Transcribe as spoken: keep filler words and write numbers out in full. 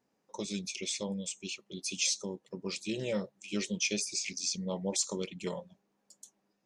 Глубоко заинтересован в успехе политического пробуждения в южной части Средиземноморского региона.